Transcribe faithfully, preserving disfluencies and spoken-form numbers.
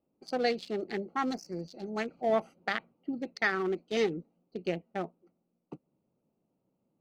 isolation and promises and went off back to the town again to get help.